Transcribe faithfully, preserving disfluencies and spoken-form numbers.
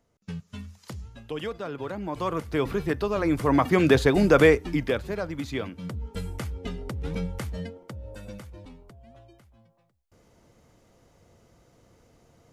Toyota Alborán Motor te ofrece toda la información de Segunda B y Tercera División.